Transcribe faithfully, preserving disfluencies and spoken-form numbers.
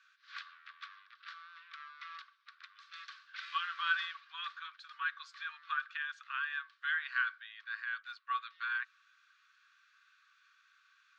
everybody, welcome to the Michael Steele Podcast. I am very happy to have this brother back.